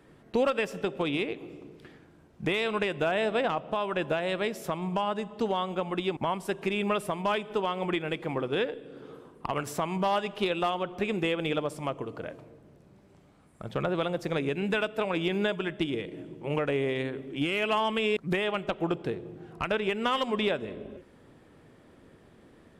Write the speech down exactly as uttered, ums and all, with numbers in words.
தூர தேசத்துக்கு போய் தேவனுடைய தயவை, அப்பாவுடைய தயவை சம்பாதித்து வாங்க முடியும், மாம்ச கிரியின் மேல சம்பாதித்து வாங்க முடியும் நினைக்கும் பொழுது அவன் சம்பாதிக்க எல்லாவற்றையும் தேவன் இலவசமாக கொடுக்கிறார். நான் சொன்னது விளங்குச்சுங்களா? எந்த இடத்துல உங்களுடைய இன்னபிலிட்டியே, உங்களுடைய இயலாமையை தேவன்கிட்ட கொடுத்து, ஆண்டவர் என்னால முடியாது,